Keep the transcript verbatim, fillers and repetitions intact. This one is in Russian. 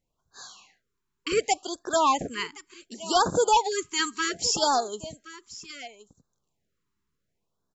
Это прекрасно. Это прекрасно. Я с удовольствием пообщаюсь.